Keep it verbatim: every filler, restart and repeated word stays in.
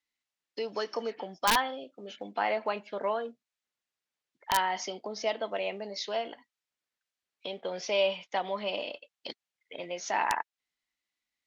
Entonces voy con mi compadre, con mi compadre Juancho Roy, a hacer un concierto por allá en Venezuela. Entonces estamos eh, en, en esa